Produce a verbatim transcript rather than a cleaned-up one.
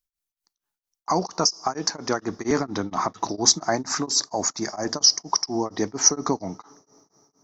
Auch das Alter der Gebärenden hat großen Einfluss auf die Altersstruktur der Bevölkerung.